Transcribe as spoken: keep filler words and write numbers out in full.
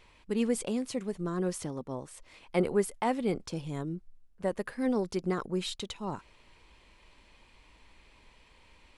but he was answered with monosyllables, and it was evident to him that the colonel did not wish to talk.